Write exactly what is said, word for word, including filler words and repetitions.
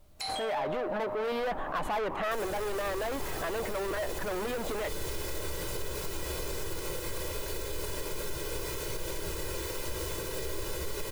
xeอายุมกวีอาศัยทานมันดังนาในอันนั้นขนมขนมเลี้ยงชิ้นเนี่ย